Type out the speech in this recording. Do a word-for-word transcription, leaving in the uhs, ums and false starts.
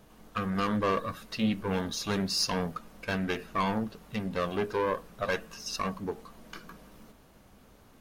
A number of T-Bone Slim's songs can be found in the Little Red Songbook.